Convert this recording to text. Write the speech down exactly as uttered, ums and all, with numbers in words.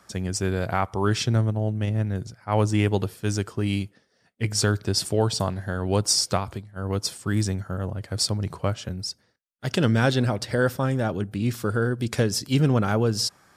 Is it an apparition of an old man? Is how is he able to physically exert this force on her? What's stopping her? What's freezing her? Like, I have so many questions. I can imagine how terrifying that would be for her, because even when I was